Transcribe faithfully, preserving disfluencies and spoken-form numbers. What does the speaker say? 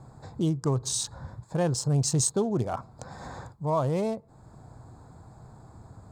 i Guds frälsningshistoria. Vad är